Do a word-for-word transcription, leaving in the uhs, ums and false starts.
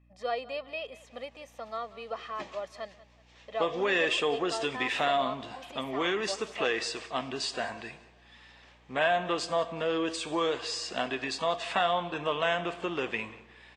जयदेवले स्मृतिसँग विवाह गर्छन्। But where shall wisdom be found, and where is the place of understanding? Man does not know its worth, and it is not found in the land of the living.